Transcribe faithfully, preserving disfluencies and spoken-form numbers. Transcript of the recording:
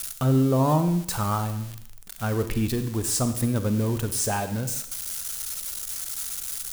A long time, I repeated with something of a note of sadness.